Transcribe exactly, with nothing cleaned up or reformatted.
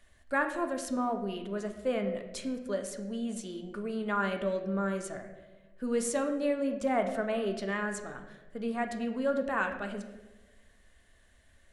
Grandfather Smallweed was a thin, toothless, wheezy, green-eyed old miser, who was so nearly dead from age and asthma that he had to be wheeled about by his